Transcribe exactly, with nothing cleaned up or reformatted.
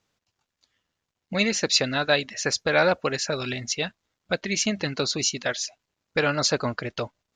Muy decepcionada y desesperada por esa dolencia, Patricia intentó suicidarse, pero no se concretó.